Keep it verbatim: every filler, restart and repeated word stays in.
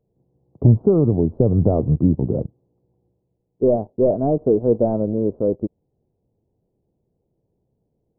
Conservatively, seven thousand people dead. Yeah, yeah, and I actually heard that on the news, right?